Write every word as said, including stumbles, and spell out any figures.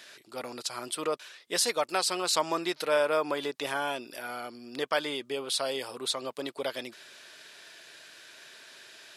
गराउन चाहन्छु र यसै घटनासँग सम्बन्धित रहेर मैले त्यहाँ नेपाली व्यवसायीहरूसँग पनि कुराकानी